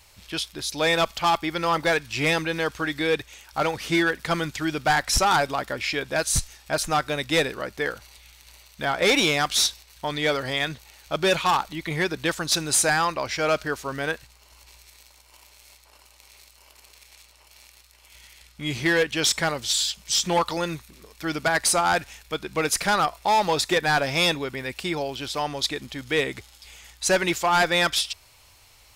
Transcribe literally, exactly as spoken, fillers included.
just it's laying up top, even though I've got it jammed in there pretty good. I don't hear it coming through the back side like I should. That's that's not going to get it right there. Now eighty amps on the other hand, a bit hot. You can hear the difference in the sound. I'll shut up here for a minute. You hear it just kind of snorkeling through the backside, but the, but it's kind of almost getting out of hand with me. The keyhole's just almost getting too big. seventy-five amps.